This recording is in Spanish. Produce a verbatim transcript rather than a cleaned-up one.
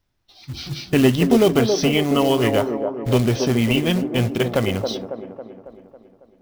El equipo lo persigue en una bodega, donde se dividen en tres caminos.